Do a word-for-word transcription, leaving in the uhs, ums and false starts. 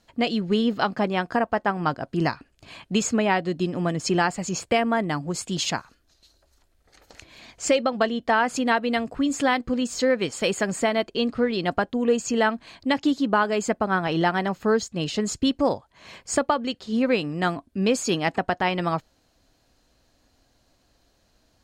na i-waive ang kanyang karapatang mag-apila. Dismayado din umano sila sa sistema ng hustisya. Sa ibang balita, sinabi ng Queensland Police Service sa isang Senate inquiry na patuloy silang nakikibagay sa pangangailangan ng First Nations people. Sa public hearing ng missing at napatay ng mga